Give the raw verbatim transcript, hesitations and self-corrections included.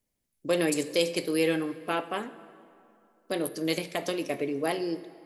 Bueno, y ustedes que tuvieron un papa, bueno, tú no eres católica, pero igual